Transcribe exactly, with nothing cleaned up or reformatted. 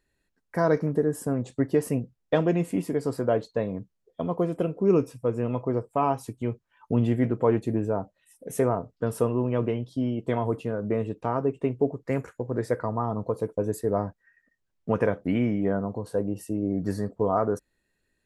Cara, que interessante, porque assim, é um benefício que a sociedade tem. É uma coisa tranquila de se fazer, é uma coisa fácil que o, o indivíduo pode utilizar. Sei lá, pensando em alguém que tem uma rotina bem agitada e que tem pouco tempo para poder se acalmar, não consegue fazer, sei lá, uma terapia, não consegue se desvincular